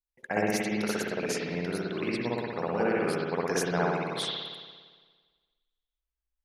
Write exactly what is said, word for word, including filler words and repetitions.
Hay distintos establecimientos de turismo que promueven los deportes náuticos.